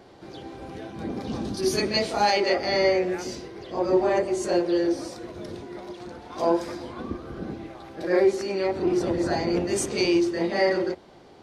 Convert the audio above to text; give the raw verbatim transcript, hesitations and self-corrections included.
to signify the end of the worthy service of a very senior police officer, and in this case, the head of the